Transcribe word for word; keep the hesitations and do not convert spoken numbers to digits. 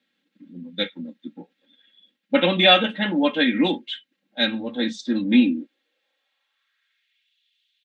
You know, that one of the book. But on the other hand, what I wrote and what I still mean